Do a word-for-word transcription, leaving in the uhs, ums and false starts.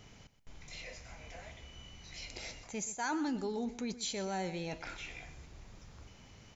Ты самый глупый человек.